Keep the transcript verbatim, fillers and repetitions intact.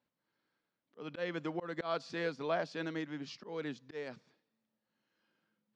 Brother David, the Word of God says the last enemy to be destroyed is death.